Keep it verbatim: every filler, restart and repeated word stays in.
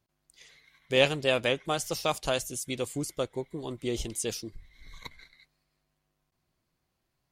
Während der Weltmeisterschaft heißt es wieder Fußball gucken und Bierchen zischen.